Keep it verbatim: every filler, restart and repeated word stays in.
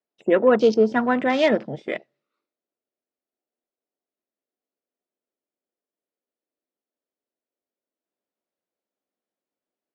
学过这些相关专业的同学。